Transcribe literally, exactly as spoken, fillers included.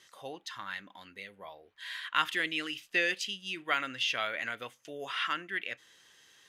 called time on their role. After a nearly thirty-year run on the show and over four hundred episodes,